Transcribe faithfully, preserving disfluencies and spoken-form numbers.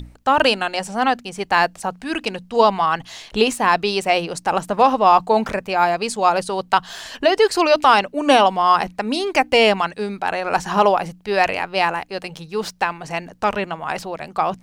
tarinan, ja sä sanoitkin sitä, että sä oot pyrkinyt tuomaan lisää biiseihin just tällaista vahvaa konkretiaa ja visuaalisuutta. Löytyykö sulla jotain unelmaa, että minkä teeman ympärillä sä haluaisit pyöriä vielä jotenkin just tämmöisen tarinamaisuuden kautta?